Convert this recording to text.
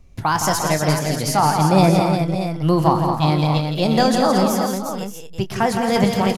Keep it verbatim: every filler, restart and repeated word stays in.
process whatever it is that you just saw, and then, and then move on. And, and in those moments, because we live in twenty